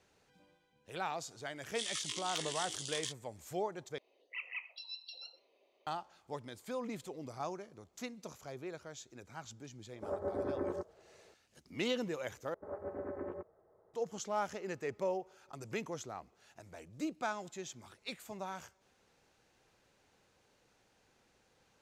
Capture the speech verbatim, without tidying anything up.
Helaas zijn er geen exemplaren bewaard gebleven van voor de Tweede Wereldoorlog. Wordt met veel liefde onderhouden door twintig vrijwilligers in het Haagse Busmuseum aan de Parallelweg. Het merendeel echter wordt opgeslagen in het depot aan de Binkhorstlaan. En bij die pareltjes mag ik vandaag